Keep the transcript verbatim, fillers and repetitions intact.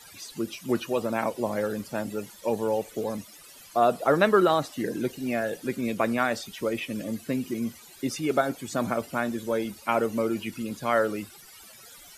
which which was an outlier in terms of overall form. Uh, I remember last year looking at looking at Bagnaia situation and thinking, is he about to somehow find his way out of MotoGP entirely?